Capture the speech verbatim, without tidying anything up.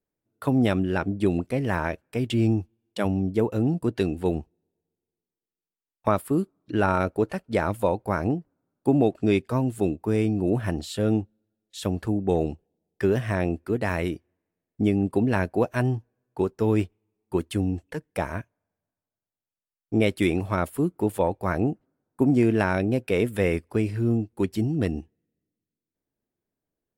không nhằm lạm dụng cái lạ, cái riêng trong dấu ấn của từng vùng. Hòa Phước là của tác giả Võ Quảng, của một người con vùng quê Ngũ Hành Sơn, sông Thu Bồn, cửa hàng cửa đại, nhưng cũng là của anh, của tôi, của chung tất cả. Nghe chuyện Hòa Phước của Võ Quảng cũng như là nghe kể về quê hương của chính mình.